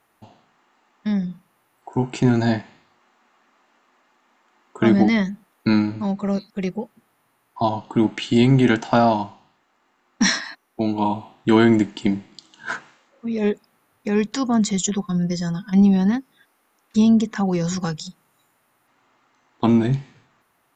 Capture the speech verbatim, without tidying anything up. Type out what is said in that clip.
응. 그렇기는 해. 그리고, 그러면은, 음, 어, 그러, 그리고, 아, 그리고 비행기를 타야 뭔가 여행 느낌. 뭐 열, 열두 번 제주도 가면 되잖아. 아니면은, 비행기 타고 여수 가기. 맞네?